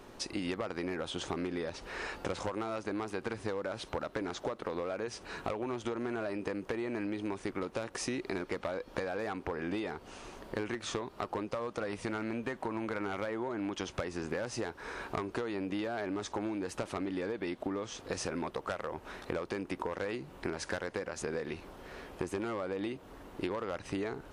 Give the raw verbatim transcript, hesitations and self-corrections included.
y llevar dinero a sus familias. Tras jornadas de más de trece horas por apenas cuatro dólares, algunos duermen a la intemperie en el mismo ciclotaxi en el que pedalean por el día. El rickshaw ha contado tradicionalmente con un gran arraigo en muchos países de Asia, aunque hoy en día el más común de esta familia de vehículos es el motocarro, el auténtico rey en las carreteras de Delhi. Desde Nueva Delhi, Igor García,